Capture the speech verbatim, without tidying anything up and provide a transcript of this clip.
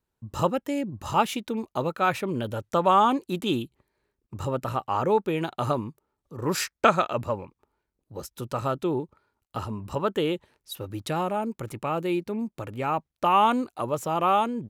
भवते भाषितुम् अवकाशं न दत्तवान् इति भवतः आरोपेण अहं रुष्टः अभवम्, वस्तुतः तु अहं भवते स्वविचारान् प्रतिपादयितुं पर्याप्तान् अवसरान्